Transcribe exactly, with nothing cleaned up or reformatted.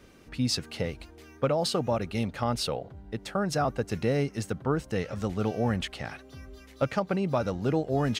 Piece of cake. But also bought a game console. It turns out that today is the birthday of the Little Orange Cat. Accompanied by the Little Orange